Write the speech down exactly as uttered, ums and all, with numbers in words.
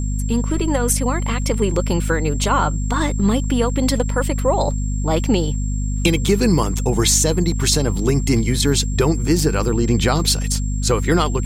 including those who aren't actively looking for a new job, but might be open to the perfect role, like me. In a given month, over seventy percent of LinkedIn users don't visit other leading job sites. So if you're not looking